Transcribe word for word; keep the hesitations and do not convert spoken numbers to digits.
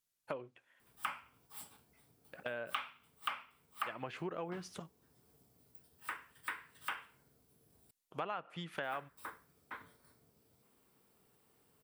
هقول آه يعني مشهور قوي يا اسطى، بلعب فيفا يا عم.